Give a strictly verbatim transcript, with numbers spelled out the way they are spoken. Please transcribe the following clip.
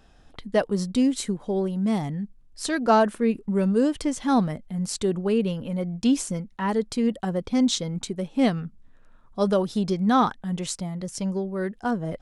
that was due to holy men, Sir Godfrey removed his helmet and stood waiting in a decent attitude of attention to the hymn, although he did not understand a single word of it.